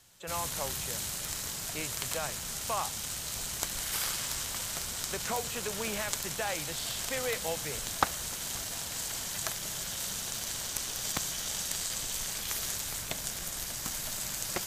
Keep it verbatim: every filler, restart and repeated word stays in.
in our culture is today. But the culture that we have today, the spirit of it,